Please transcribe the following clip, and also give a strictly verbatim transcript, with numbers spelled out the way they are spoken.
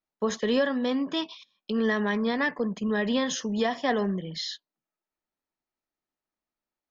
Posteriormente, en la mañana continuarían su viaje a Londres.